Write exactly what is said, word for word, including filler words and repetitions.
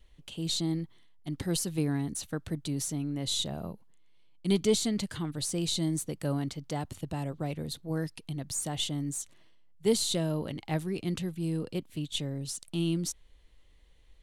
dedication, and perseverance for producing this show. In addition to conversations that go into depth about a writer's work and obsessions, this show and every interview it features aims